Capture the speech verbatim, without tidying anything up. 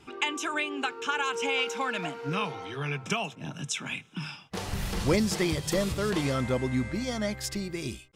Entering the karate tournament. No, you're an adult. Yeah, that's right. Wednesday at ten thirty on W B N X T V.